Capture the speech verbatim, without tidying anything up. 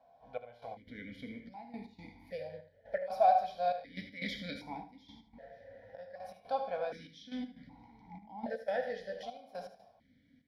da altura, não estou muito najveći film. Prvo shvataš da je teško da shvatiš. Kad si to prevazišao, onda shvatiš da činjenica